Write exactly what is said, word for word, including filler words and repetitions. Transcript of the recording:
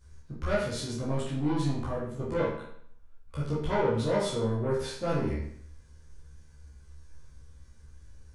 The preface is the most amusing part of the book, but the poems also are worth studying.